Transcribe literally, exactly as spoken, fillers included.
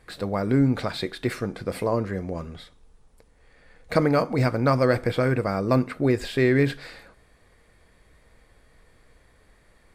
The Walloon classics different to the Flandrian ones. Coming up, we have another episode of our Lunch With series.